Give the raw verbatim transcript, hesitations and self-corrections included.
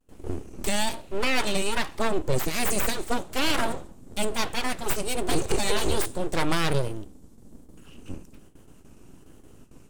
que Marley era cómplice, es decir, se enfocaron en tratar de conseguir veinte años contra Marley.